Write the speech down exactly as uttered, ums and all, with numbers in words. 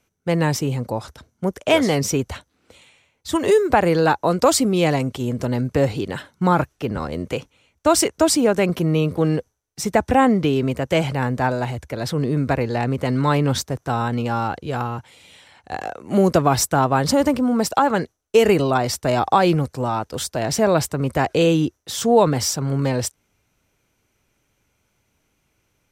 Mennään siihen kohta. Mutta ennen yes. sitä. Sun ympärillä on tosi mielenkiintoinen pöhinä, markkinointi. Tosi, tosi jotenkin niin kuin sitä brändiä, mitä tehdään tällä hetkellä sun ympärillä ja miten mainostetaan ja, ja äh, muuta vastaavaa. Se on jotenkin mun mielestä aivan erilaista ja ainutlaatuista ja sellaista, mitä ei Suomessa mun mielestä